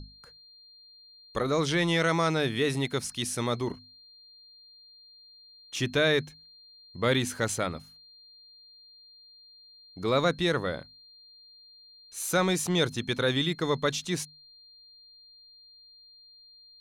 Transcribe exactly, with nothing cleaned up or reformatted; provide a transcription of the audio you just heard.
Продолжение романа «Вязниковский самодур». Читает Борис Хасанов. Глава первая. С самой смерти Петра Великого почти